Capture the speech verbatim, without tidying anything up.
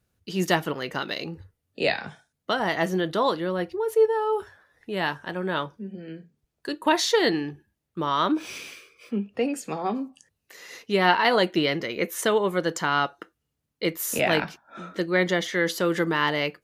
he's definitely coming. Yeah. But as an adult, you're like, was he though? Yeah, I don't know. Mm-hmm. Good question, Mom. Thanks, Mom. Yeah, I like the ending. It's so over the top. It's yeah. like the grand gesture is so dramatic,